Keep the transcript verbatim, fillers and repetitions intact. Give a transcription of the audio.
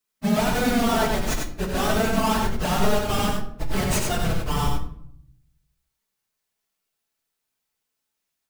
father-in-law against the father-in-law, the daughter-in-law against son-in-law.